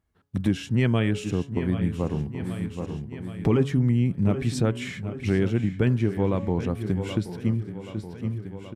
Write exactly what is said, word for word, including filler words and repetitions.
gdyż nie ma jeszcze odpowiednich warunków. Polecił mi napisać, że jeżeli będzie wola Boża w tym wszystkim,